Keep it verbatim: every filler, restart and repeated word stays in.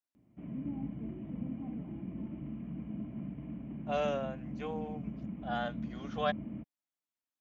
呃，你就呃，比如说